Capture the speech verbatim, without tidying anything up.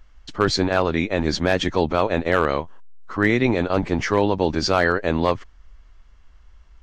personality and his magical bow and arrow, creating an uncontrollable desire and love